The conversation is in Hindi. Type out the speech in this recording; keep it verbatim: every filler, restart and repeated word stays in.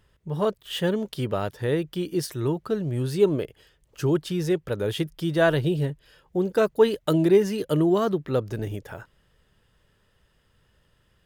बहुत शर्म की बात है कि इस लोकल म्यूज़ियम में जो चीज़ें प्रदर्शित की जा रही हैं उनका कोई अंग्रेज़ी अनुवाद उपलब्ध नहीं था।